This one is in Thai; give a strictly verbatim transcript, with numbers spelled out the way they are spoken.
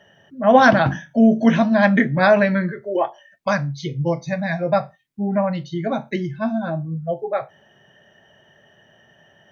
เมื่อวานอ่ะกูกูทำงานดึกมากเลยมึงคือกูอ่ะปั่นเขียนบทใช่ไหมแล้วแบบกูนอนอีกทีก็แบบตีห้ามึงแล้วกูแบบ